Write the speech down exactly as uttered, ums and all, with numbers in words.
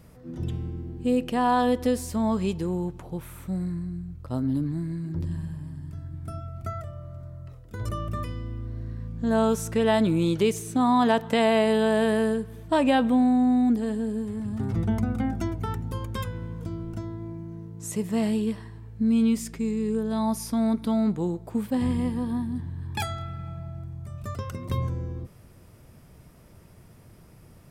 écarte son rideau profond comme le monde. Lorsque la nuit descend, la terre vagabonde s'éveille minuscule en son tombeau couvert.